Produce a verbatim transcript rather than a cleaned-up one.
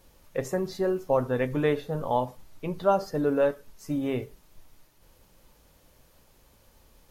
essential for the regulation of intracellular C A.